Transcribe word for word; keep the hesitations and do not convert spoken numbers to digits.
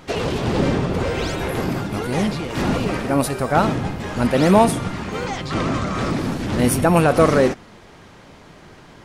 Ok. Tiramos esto acá. Mantenemos. Necesitamos la torre